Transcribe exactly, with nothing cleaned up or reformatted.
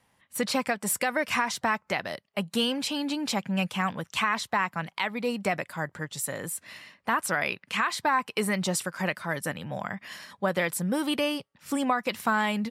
So check out Discover Cashback Debit, a game-changing checking account with cash back on everyday debit card purchases. That's right, cashback isn't just for credit cards anymore. Whether it's a movie date, flea market find,